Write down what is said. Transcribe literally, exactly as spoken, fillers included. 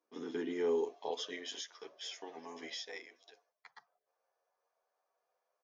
The video also uses clips from the movie Saved!